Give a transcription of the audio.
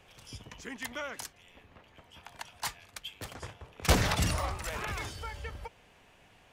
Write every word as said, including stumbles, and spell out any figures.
Changing back.